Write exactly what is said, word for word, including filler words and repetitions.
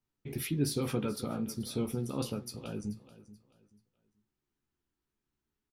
Viele Surfer dazu an, zum Surfen ins Ausland zu reisen.